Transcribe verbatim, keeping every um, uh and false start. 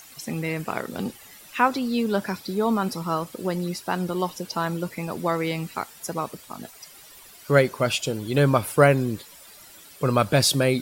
the environment. How do you look after your mental health when you spend a lot of time looking at worrying facts about the planet? Great question. You know, my friend, one of my best mates,